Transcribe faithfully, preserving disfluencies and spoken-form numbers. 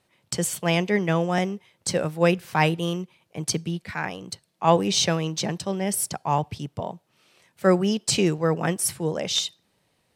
to slander no one, to avoid fighting, and to be kind, always showing gentleness to all people. For we too were once foolish,